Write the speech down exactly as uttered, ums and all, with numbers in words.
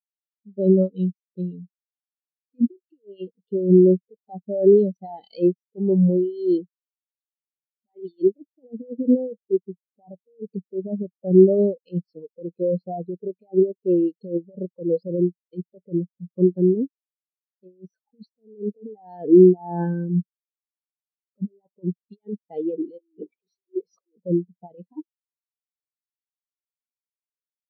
Bueno, este, siento que, que en este caso, Dani, o sea, es como muy valiente, por así decirlo, de tu parte de que estés aceptando eso, porque, o sea, yo creo que algo que, que es de reconocer en esto que me estás contando es justamente la, la, como la confianza y el, el- el- con tu pareja